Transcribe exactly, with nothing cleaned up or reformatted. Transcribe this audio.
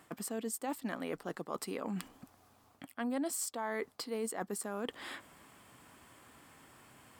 episode is definitely applicable to you. I'm going to start today's episode